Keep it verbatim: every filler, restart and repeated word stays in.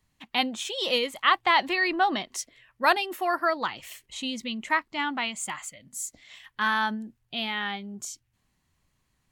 And she is, at that very moment, running for her life. She's being tracked down by assassins. Um, and